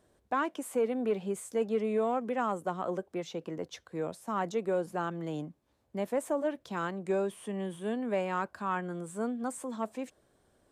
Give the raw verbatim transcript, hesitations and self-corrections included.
Belki serin bir hisle giriyor, biraz daha ılık bir şekilde çıkıyor. Sadece gözlemleyin. Nefes alırken göğsünüzün veya karnınızın nasıl hafif